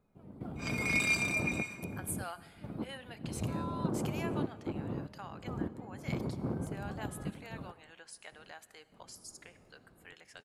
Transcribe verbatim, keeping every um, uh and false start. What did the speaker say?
Alltså, hur mycket skrev hon? Skrev hon någonting överhuvudtaget när det pågick? Så jag läste flera gånger och luskade och läste i postscript för att liksom